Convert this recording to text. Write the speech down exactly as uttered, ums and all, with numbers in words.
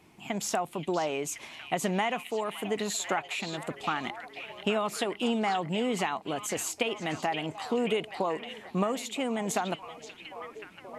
himself ablaze as a metaphor for the destruction of the planet. He also emailed news outlets a statement that included, quote, most humans on the